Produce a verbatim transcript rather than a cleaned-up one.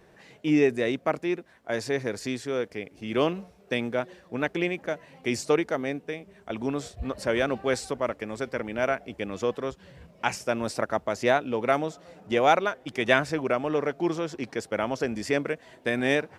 y desde ahí partir a ese ejercicio de que Girón tenga una clínica que históricamente algunos no, se habían opuesto para que no se terminara y que nosotros hasta nuestra capacidad logramos llevarla y que ya aseguramos los recursos y que esperamos en diciembre tener